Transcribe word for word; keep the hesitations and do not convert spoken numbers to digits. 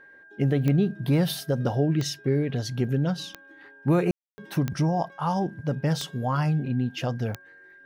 in the unique gifts that the Holy Spirit has given us, we're able to draw out the best wine in each other